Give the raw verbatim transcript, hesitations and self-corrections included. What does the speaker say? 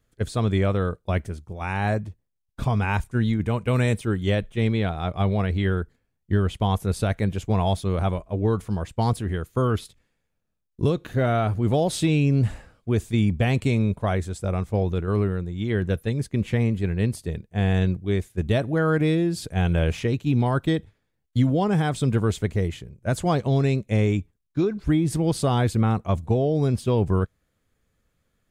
if some of the other, like, does GLAAD come after you? Don't don't answer it yet, Jamie. I, I want to hear your response in a second. Just want to also have a, a word from our sponsor here first. Look, uh, we've all seen with the banking crisis that unfolded earlier in the year that things can change in an instant. And with the debt where it is and a shaky market, you want to have some diversification. That's why owning a good, reasonable size amount of gold and silver